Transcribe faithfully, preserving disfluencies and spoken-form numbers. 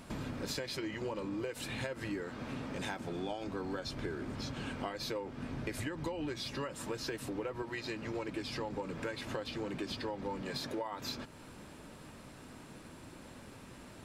Essentially, you want to lift heavier and have longer rest periods. All right, so if your goal is strength, let's say for whatever reason you want to get stronger on the bench press, you want to get stronger on your squats,